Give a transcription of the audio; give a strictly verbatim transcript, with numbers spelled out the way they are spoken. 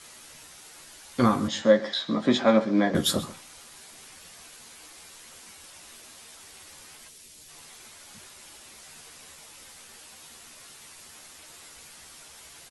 لا مش فاكر، مفيش حاجة في دماغي بصراحة.